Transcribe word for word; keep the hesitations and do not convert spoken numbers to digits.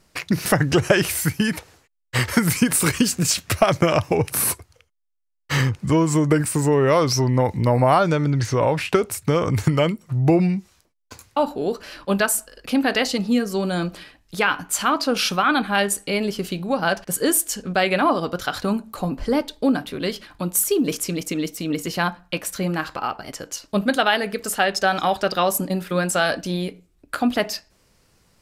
im Vergleich sieht, sieht's richtig Panne aus. So, so denkst du so, ja, ist so no normal, ne, wenn du dich so aufstützt, ne, und dann, bumm. Auch hoch. Und dass Kim Kardashian hier so eine, ja, zarte Schwanenhals-ähnliche Figur hat, das ist bei genauerer Betrachtung komplett unnatürlich und ziemlich, ziemlich, ziemlich, ziemlich sicher extrem nachbearbeitet. Und mittlerweile gibt es halt dann auch da draußen Influencer, die komplett